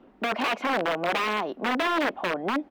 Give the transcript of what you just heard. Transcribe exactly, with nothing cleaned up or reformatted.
ดูแค่แอคชั่นอย่างเดียวไม่ได้มันต้องมีเหตุผล